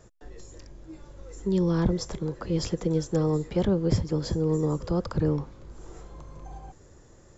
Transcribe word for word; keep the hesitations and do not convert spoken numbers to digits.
нил армстронг если ты не знал он первый высадился на луну а кто открыл